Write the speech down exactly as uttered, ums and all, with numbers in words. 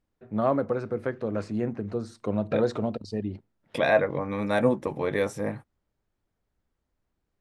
No, me parece perfecto. La siguiente, entonces, con otra vez con otra serie. Claro, con un Naruto podría ser.